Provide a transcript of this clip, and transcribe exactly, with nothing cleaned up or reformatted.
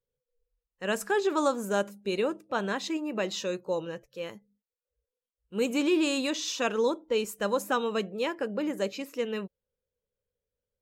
Расхаживала взад-вперед по нашей небольшой комнатке. Мы делили ее с Шарлоттой с того самого дня, как были зачислены в